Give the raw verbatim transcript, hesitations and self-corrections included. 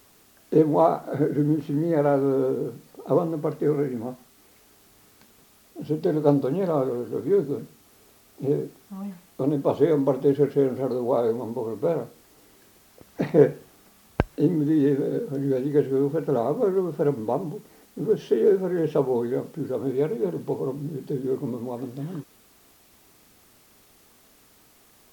Et moi, je me suis mis à la, euh, avant de partir au régiment. C'était le cantonnier, là, le, le vieux. Et oui. On est passé, on partait chercher un sardeau avec mon pauvre père. Et il me dit, on lui a dit, qu'est-ce que vous faites là? Je vais faire un bambou. Je vais essayer de faire les sabots. Il n'a plus jamais y arrivé, le pauvre homme, il était vieux comme moi maintenant.